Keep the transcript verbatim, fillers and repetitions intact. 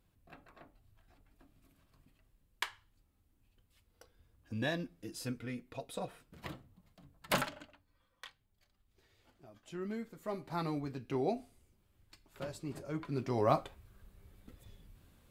And then it simply pops off. Now, to remove the front panel with the door, first need to open the door up.